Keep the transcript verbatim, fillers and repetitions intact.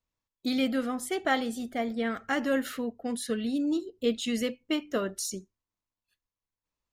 Il est devancé par les Italiens Adolfo Consolini et Giuseppe Tozzi.